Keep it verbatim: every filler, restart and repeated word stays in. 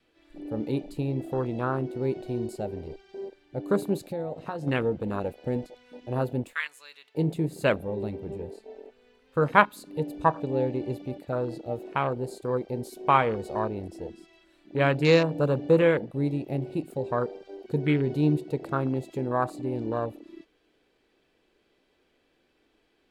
from eighteen forty-nine to eighteen seventy. A Christmas Carol has never been out of print and has been translated into several languages. Perhaps its popularity is because of how this story inspires audiences. The idea that a bitter, greedy, and hateful heart could be redeemed to kindness, generosity, and love